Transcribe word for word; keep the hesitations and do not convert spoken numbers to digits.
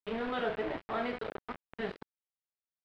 il numero telefonico